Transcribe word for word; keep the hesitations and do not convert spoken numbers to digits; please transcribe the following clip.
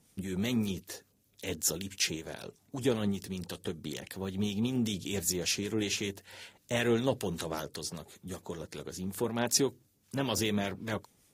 hogy ő mennyit edz a Lipcsével, ugyanannyit, mint a többiek, vagy még mindig érzi a sérülését, erről naponta változnak gyakorlatilag az információk. Nem azért, mert